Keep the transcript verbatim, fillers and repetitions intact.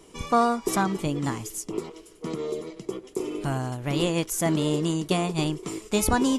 for something nice. Hooray, it's a mini game. This one needs